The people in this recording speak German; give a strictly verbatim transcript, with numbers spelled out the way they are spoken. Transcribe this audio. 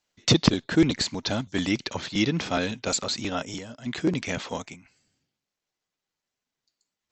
Der Titel Königsmutter belegt auf jeden Fall, dass aus ihrer Ehe ein König hervorging.